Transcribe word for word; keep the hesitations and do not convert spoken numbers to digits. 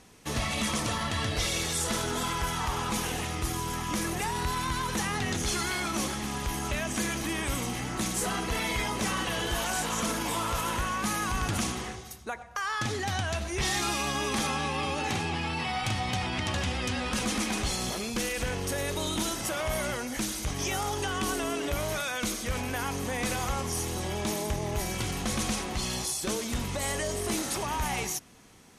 Like I love you. One day the tables will turn. You're gonna learn you're not made of stone. So you better think twice.